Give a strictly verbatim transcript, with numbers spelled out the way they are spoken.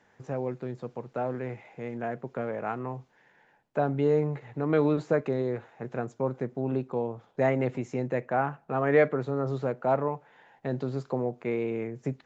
se ha vuelto insoportable en la época de verano. También no me gusta que el transporte público sea ineficiente acá. La mayoría de personas usa carro, entonces como que si